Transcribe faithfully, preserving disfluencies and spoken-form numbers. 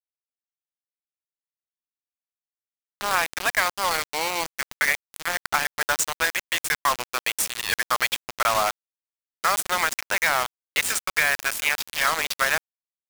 Ah, que legal. Não, eu vou, eu vou pegar a recomendação do Airbnb que você falou também, se eventualmente for pra lá. Nossa, não, mas que legal. Esses lugares, assim, acho que realmente vale a